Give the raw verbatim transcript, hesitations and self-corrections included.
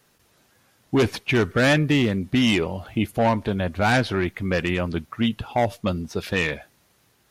With Gerbrandy and Beale, he formed an advisory committee on the Greet-Hofmans affair.